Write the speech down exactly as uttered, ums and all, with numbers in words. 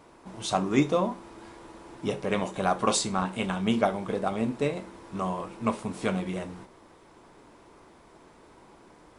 Un saludito y esperemos que la próxima, en Amiga concretamente, nos, nos funcione bien.